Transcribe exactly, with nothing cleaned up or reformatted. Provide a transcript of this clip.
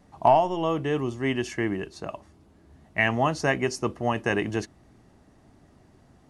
All the load did was redistribute itself. And once that gets to the point that it just